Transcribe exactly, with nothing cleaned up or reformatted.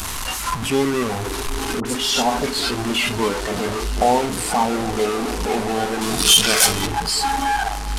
Juno is the shortest English word containing all five main vowel decimals.